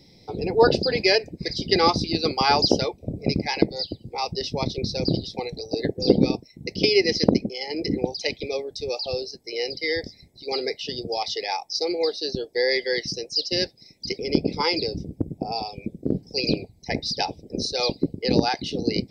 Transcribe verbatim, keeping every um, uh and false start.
Um, and it works pretty good, but you can also use a mild soap, any kind of a mild dishwashing soap. You just want to dilute it really well. The key to this at the end, and we'll take him over to a hose at the end here, you want to make sure you wash it out. Some horses are very, very sensitive to any kind of um, cleaning type stuff, and so it'll actually